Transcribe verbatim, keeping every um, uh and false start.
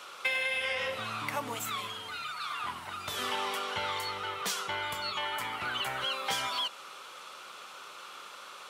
Come with me.